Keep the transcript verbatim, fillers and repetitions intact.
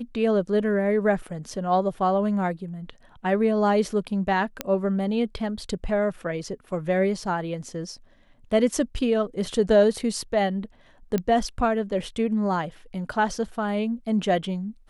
great deal of literary reference in all the following argument. I realize, looking back over many attempts to paraphrase it for various audiences, that its appeal is to those who spend the best part of their student life in classifying and judging